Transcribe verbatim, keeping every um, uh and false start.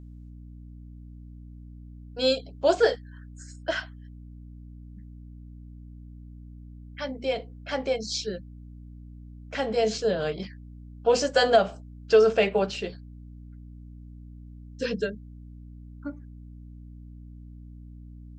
你不是看电看电视看电视而已，不是真的就是飞过去。对对。